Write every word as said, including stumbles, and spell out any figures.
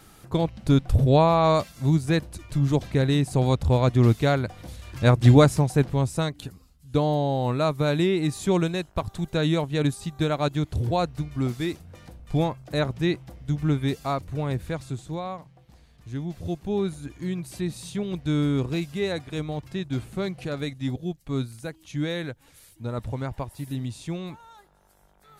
cinquante-trois, vous êtes toujours calés sur votre radio locale R D W A cent sept point cinq dans la vallée et sur le net partout ailleurs via le site de la radio w w w point r d w a point f r. Ce soir, je vous propose une session de reggae agrémentée de funk avec des groupes actuels dans la première partie de l'émission.